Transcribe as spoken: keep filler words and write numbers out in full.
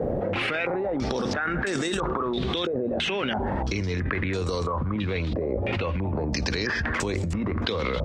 férrea importante de los productores de la zona. En el periodo dos mil veinte a dos mil veintitrés fue director